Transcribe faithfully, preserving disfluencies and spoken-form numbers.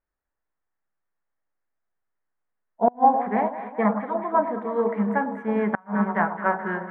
어 그래? 야 그 정도만 돼도 괜찮지. 나는 근데 아까 그